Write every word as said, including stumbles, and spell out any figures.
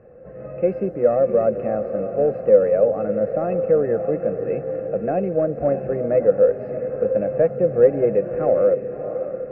K C P R broadcasts in full stereo on an assigned carrier frequency of ninety-one point three megahertz with an effective radiated power of